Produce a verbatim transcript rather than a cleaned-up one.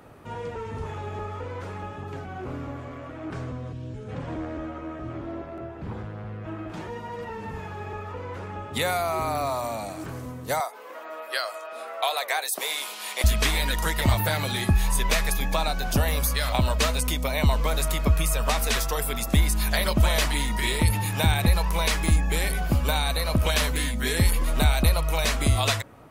Yeah, yeah, yeah. All I got is me, and G B and the creek in my family. Sit back as we plot out the dreams. Yeah. I'm my brother's keeper, and my brother's keeper. Peace and route to destroy for these beasts. Ain't no plan B, big. Nah, it ain't no plan B, big. Nah, it ain't no plan B, big. Nah, it ain't no plan B. All I got